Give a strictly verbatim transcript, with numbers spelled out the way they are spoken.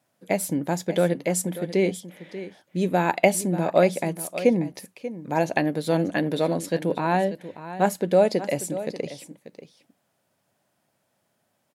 Essen. Was bedeutet Essen für dich? Wie war Essen bei euch als Kind? War das eine beson- ein besonderes Ritual? Was bedeutet Essen für dich?